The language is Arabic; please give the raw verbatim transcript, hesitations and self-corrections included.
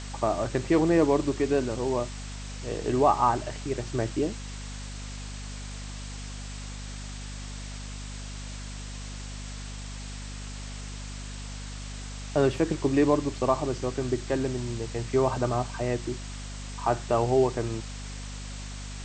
فكان في اغنيه برضو كده اللي هو آه، الوقعه الاخيره، سمعتيها؟ انا مش فاكر كوبليه برضو بصراحه، بس هو كان بيتكلم ان كان في واحده معاه في حياته حتى وهو كان